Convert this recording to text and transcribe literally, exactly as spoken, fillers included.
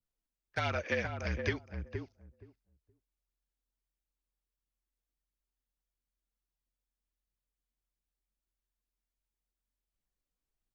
Cara, é, cara, é, tem, é, tem...